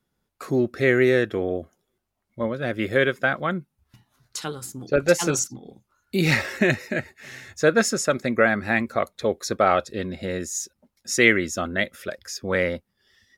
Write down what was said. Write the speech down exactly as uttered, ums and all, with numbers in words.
cool period, or what was it? Have you heard of that one? Tell us more. So this Tell is, us more. Yeah. So this is something Graham Hancock talks about in his series on Netflix, where